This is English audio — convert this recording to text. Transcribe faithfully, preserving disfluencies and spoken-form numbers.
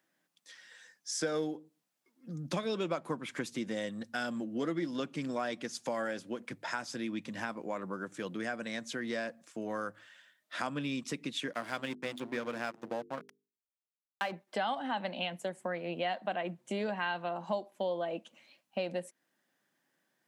So talk a little bit about Corpus Christi then. Um, what are we looking like as far as what capacity we can have at Whataburger Field? Do we have an answer yet for how many tickets you're, or how many fans you'll be able to have at the ballpark? I don't have an answer for you yet, but I do have a hopeful, like, hey, this